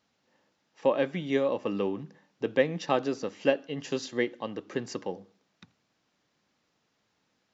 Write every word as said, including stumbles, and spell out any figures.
For every year of a loan, the bank charges a flat interest rate on the principal.